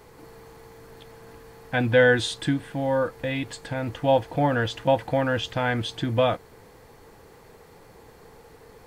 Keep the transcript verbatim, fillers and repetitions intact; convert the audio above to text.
And there's two, four, eight, ten, twelve corners. twelve corners times two bucks.